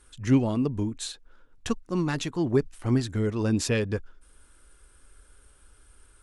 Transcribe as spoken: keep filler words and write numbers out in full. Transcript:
drew on the boots, took the magical whip from his girdle, and said,